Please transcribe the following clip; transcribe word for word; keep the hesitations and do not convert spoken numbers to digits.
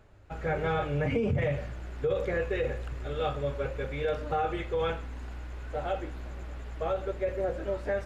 का नाम नहीं है। लोग कहते हैं अल्लाह अकबर कबीरा, सहाबी कौन? सहाबी। बाद लोग कहते हैं हसन हुसैन